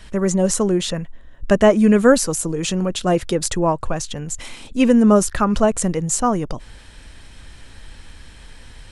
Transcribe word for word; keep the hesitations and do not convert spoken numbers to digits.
There is no solution, but that universal solution which life gives to all questions, even the most complex and insoluble.